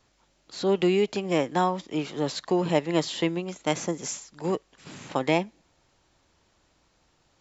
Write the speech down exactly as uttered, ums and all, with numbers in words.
so do you think that now if the school having a swimming lesson is good for them